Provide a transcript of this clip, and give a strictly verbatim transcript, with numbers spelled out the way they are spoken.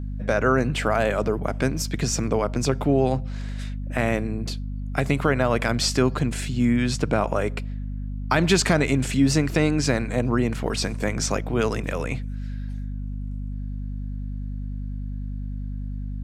better and try other weapons because some of the weapons are cool. And I think right now, like, I'm still confused about, like, I'm just kind of infusing things and, and reinforcing things like willy-nilly.